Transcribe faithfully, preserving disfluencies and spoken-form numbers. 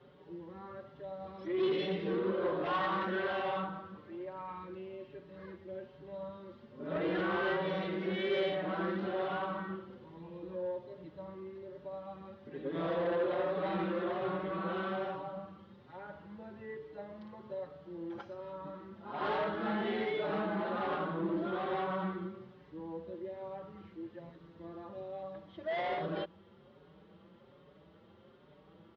श्री गुरु प्रियानि श्रुति कृष्ण लोकहितं नृपा आत्मदीप्तं मतः श्रोतव्यादिषु जगत्परः